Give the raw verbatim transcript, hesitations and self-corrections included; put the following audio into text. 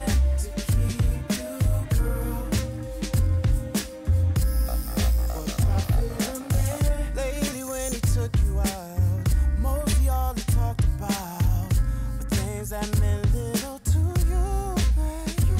Lately when he took you out, mostly all he talked about were things that meant little to you, babe.